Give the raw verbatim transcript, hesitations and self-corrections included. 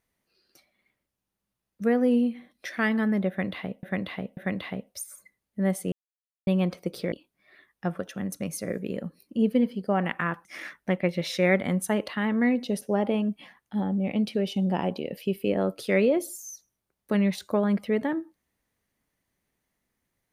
Really trying on the different type, different type, different types in this evening, getting into the curiosity of which ones may serve you. Even if you go on an app, like I just shared, Insight Timer, just letting um, your intuition guide you. If you feel curious when you're scrolling through them,